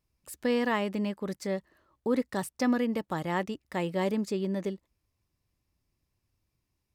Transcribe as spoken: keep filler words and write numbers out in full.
expire ആയതിനെക്കുറിച്ച് ഒരു കസ്റ്റമറിൻറെ പരാതി കൈകാര്യം ചെയ്യുന്നതിൽ